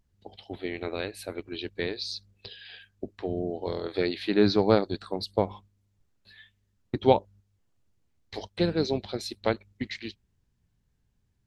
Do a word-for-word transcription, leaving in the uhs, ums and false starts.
pour trouver une adresse avec le G P S ou pour euh, vérifier les horaires de transport. Et toi, pour quelle raison principale utilises